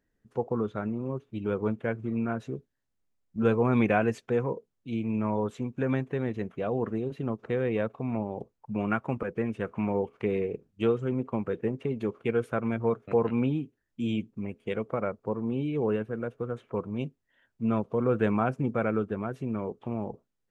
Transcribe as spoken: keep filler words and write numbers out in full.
un poco los ánimos y luego entré al gimnasio. Luego me miraba al espejo y no simplemente me sentía aburrido, sino que veía como, como una competencia, como que yo soy mi competencia y yo quiero estar mejor por mí y me quiero parar por mí y voy a hacer las cosas por mí, no por los demás ni para los demás, sino como